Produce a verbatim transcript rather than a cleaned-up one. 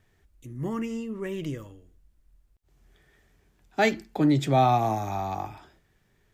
Morning Radio。はい、こんにちは。